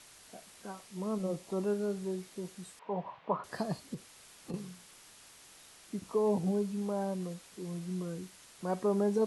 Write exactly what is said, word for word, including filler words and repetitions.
Mano, todas as vezes que eu fiz ficou porcaria. Ficou ruim demais, mano. Ficou ruim demais. Mas pelo menos eu